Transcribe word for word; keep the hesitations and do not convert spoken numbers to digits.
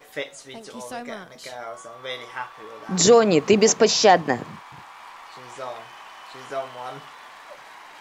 fits me to all so getting much. The girls. I'm really happy with that. Джонни, ты беспощадна. She's on. She's on one.